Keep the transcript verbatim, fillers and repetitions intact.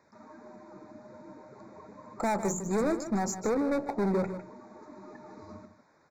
Как сделать настольный кулер?